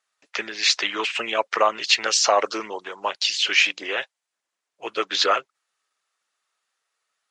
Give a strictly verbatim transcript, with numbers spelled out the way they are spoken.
Deniz işte yosun yaprağının içine sardığın oluyor, maki sushi diye. O da güzel.